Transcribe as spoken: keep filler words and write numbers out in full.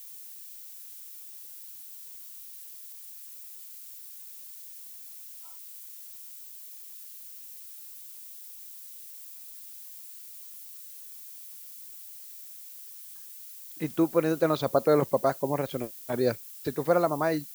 Y tú poniéndote en los zapatos de los papás, ¿cómo reaccionarías? Si tú fueras la mamá y,